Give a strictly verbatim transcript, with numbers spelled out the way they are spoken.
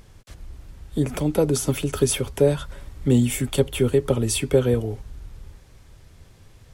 Il tenta de s'infiltrer sur Terre, mais y fut capturé par les super-héros.